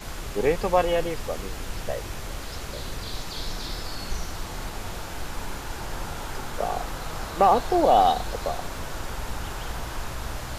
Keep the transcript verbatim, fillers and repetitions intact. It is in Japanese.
グレートバリアリーフは見に行きたい。まあ、あとは、やっぱ、